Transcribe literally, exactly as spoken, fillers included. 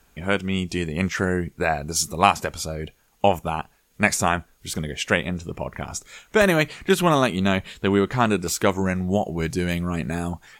You heard me do the intro there. This is the last episode of that. Next time, we're just going to go straight into the podcast. But anyway, just want to let you know that we were kind of discovering what we're doing right now.